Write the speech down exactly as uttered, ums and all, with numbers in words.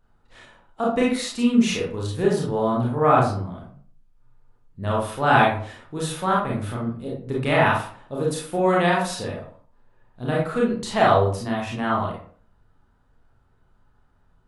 A big steamship was visible on the horizon line. No flag was flapping from it, the gaff of its fore and aft sail, and I couldn't tell its nationality.